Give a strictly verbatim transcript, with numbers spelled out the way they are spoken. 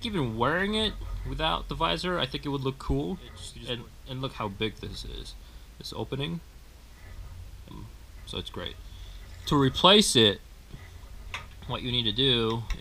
Even wearing it without the visor, I think it would look cool. And, and look how big this is. This opening. So it's great. To replace it, what you need to do